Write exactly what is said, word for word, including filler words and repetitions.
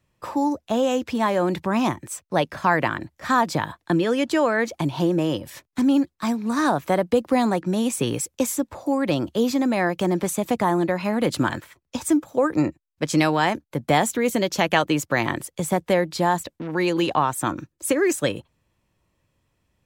Cool A A P I-owned brands like Cardon, Kaja, Amelia George, and Hey Mave. I mean, I love that a big brand like Macy's is supporting Asian American and Pacific Islander Heritage Month. It's important. But you know what? The best reason to check out these brands is that they're just really awesome. Seriously.